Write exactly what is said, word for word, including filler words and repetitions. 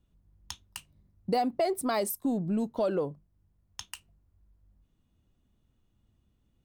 Dem paint my school blue colour.